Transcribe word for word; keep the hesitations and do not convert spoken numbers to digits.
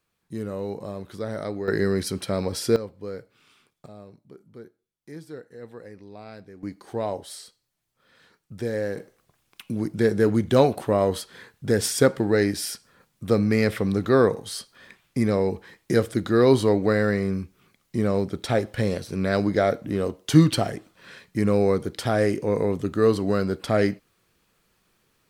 you know, because um, I, I wear earrings sometimes myself. But um, but but is there ever a line that we cross that we, that that we don't cross that separates the men from the girls? You know, if the girls are wearing, you know, the tight pants, and now we got, you know, too tight, you know, or the tight, or, or the girls are wearing the tight